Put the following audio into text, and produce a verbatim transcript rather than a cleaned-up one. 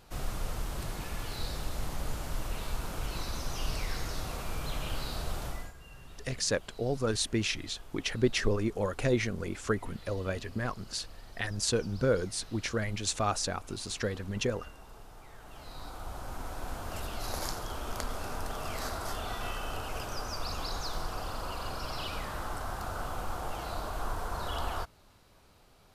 Except all those species which habitually or occasionally frequent elevated mountains, and certain birds which range as far south as the Strait of Magellan.